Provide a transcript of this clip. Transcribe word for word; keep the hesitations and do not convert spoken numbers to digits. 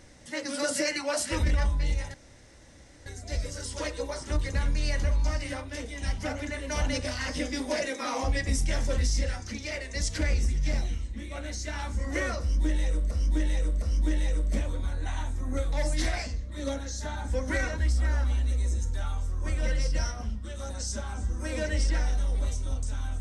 Niggas was hating what's looking at me. These niggas is waking what's looking at me and the money I'm making. I rapping and no nigga, I can be waiting. My homie be scared for the shit I'm creating. It's crazy, yeah. We gonna shine for real. We little, we little, we little pay with my life for real. Oh yeah. We gonna shine for real. My niggas is down for real. We gonna shine. We gonna shine for real. We gonna shine.